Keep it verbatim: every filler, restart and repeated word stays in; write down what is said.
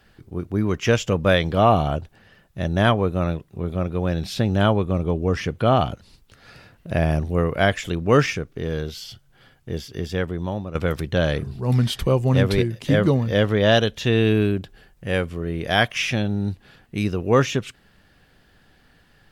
We, we were just obeying God, and now we're going to we're going to go in and sing. Now we're going to go worship God, and where actually worship is is is every moment of every day. Romans twelve, one every, and two. Keep every, going. Every attitude, every action, either worships